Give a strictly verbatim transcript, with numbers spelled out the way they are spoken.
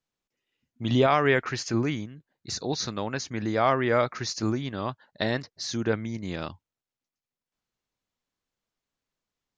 "Miliaria crystalline" is also known as "Miliaria crystallina" and "Sudamina".